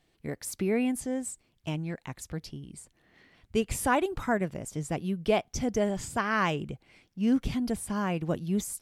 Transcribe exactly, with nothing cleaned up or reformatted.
your experiences, and your expertise. The exciting part of this is that you get to decide. You can decide what you